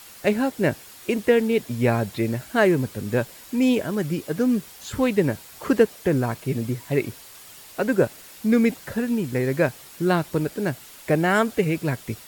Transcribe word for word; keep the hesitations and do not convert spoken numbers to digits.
ꯑꯩꯍꯥꯛꯅ ꯏꯟꯇꯔꯅꯦꯠ ꯌꯥꯗ꯭ꯔꯦꯅ ꯍꯥꯏꯕ ꯃꯇꯝꯗ ꯃꯤ ꯑꯃꯗꯤ ꯑꯗꯨꯝ ꯁꯣꯏꯗꯅ ꯈꯨꯗꯛꯇ ꯂꯥꯛꯀꯦꯅꯗꯤ ꯍꯥꯏꯔꯛꯏ, ꯑꯗꯨꯒ ꯅꯨꯃꯤꯠ ꯈꯔꯅꯤ ꯂꯩꯔꯒ ꯂꯥꯛꯄ ꯅꯠꯇꯅ ꯀꯅꯥꯝꯇ ꯍꯦꯛ ꯂꯥꯛꯇꯦ꯫